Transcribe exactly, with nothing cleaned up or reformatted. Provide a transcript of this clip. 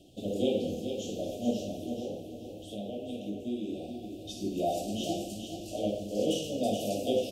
Βεβαίως, βεβαίως, συμπαθμός αυτό στο να κάνουμε και στη διάθεση, αλλά μπορέσουμε να στρατεύσουμε